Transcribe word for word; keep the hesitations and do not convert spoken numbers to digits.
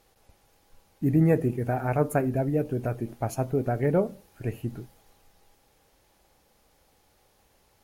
Irinetik eta arrautza irabiatuetatik pasatu eta gero, frijitu.